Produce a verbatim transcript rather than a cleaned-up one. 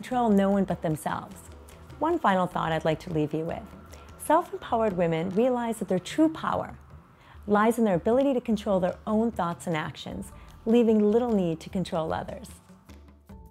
control no one but themselves. One final thought I'd like to leave you with. Self-empowered women realize that their true power lies in their ability to control their own thoughts and actions, leaving little need to control others.